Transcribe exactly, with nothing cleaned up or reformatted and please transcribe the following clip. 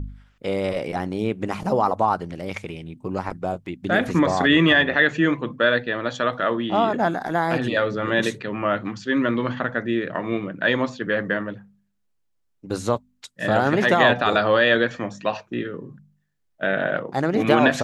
آه يعني ايه، بنحتوي على بعض من الاخر، يعني كل واحد بقى بي- انت عارف بنقفش بعض المصريين يعني دي وبتاع. حاجة فيهم، خد بالك هي ملهاش علاقة اه قوي. لا لا لا أهلي عادي، أو مش زمالك، هم المصريين عندهم الحركة دي عموما، أي مصري بيحب يعملها. بالظبط، يعني لو في فماليش دعوه حاجات على ب... هواية جت في مصلحتي و... آه انا ماليش دعوه ومنافس